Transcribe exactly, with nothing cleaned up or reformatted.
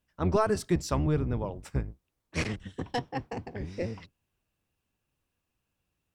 I'm glad it's good somewhere in the world. Okay.